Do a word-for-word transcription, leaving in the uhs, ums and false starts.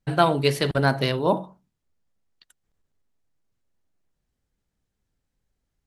जानता हूँ कैसे बनाते हैं वो।